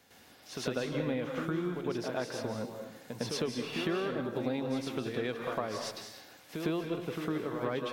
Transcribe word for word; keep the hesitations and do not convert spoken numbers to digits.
so that you may approve what is excellent, and so be pure and blameless for the day of Christ, filled with the fruit of righteousness